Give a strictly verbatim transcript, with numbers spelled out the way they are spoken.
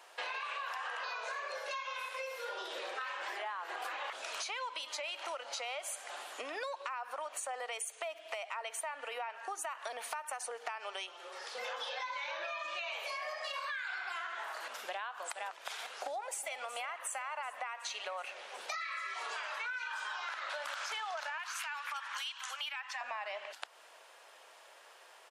Ce obicei turcesc nu a vrut să-l respecte Alexandru Ioan Cuza în fața sultanului? Bravo, bravo! Cum se numea țara dacilor? În ce oraș s-a înfăptuit Unirea cea Mare?